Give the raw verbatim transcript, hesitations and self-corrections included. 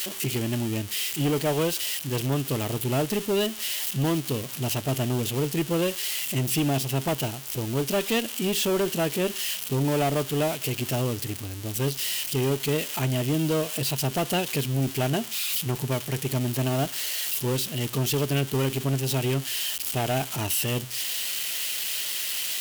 y que viene muy bien. Y yo lo que hago es desmonto la rótula del trípode, monto la zapata nube sobre el trípode, encima de esa zapata pongo el tracker y sobre el tracker pongo la rótula que he quitado del trípode. Entonces yo digo que añadiendo esa zapata, que es muy plana, no ocupa prácticamente nada, pues eh, consigo tener todo el equipo necesario para hacer